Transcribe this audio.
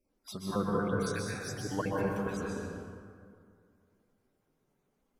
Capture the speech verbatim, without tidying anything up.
Some murderers sentenced to life in prison.